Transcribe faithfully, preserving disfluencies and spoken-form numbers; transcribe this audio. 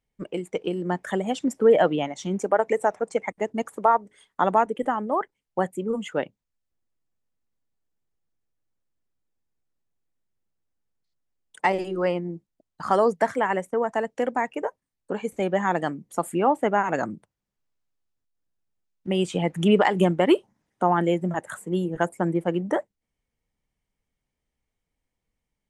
الت... ال- ما تخليهاش مستويه قوي يعني، عشان انت برك لسه هتحطي الحاجات ميكس بعض على بعض كده على النار، وهتسيبيهم شويه. ايوه، خلاص داخله على سوا تلات ارباع كده، تروحي سايباها على جنب، صفياه وسايباها على جنب. ماشي، هتجيبي بقى الجمبري. طبعا لازم هتغسليه غسله نظيفه جدا.